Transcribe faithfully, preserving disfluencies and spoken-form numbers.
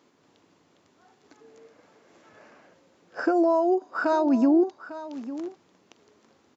Hello, how you? How you?